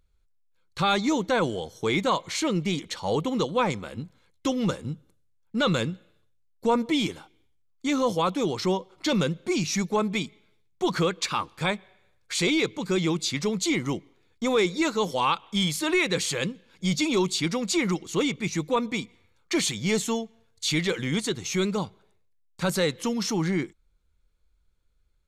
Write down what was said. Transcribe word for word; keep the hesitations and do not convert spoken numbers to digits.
他又带我回到圣地朝东的外门东门，那门关闭了。耶和华对我说：“这门必须关闭，不可敞开，谁也不可由其中进入，因为耶和华以色列的神已经由其中进入，所以必须关闭。”这是耶稣骑着驴子的宣告。他在棕树日